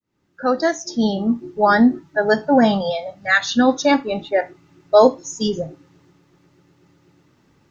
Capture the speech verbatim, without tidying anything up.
Kota's team won the Lithuanian national championship both seasons.